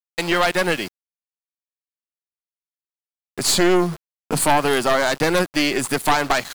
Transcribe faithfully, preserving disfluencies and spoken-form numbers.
and your identity. It's who the Father is. Our identity is defined by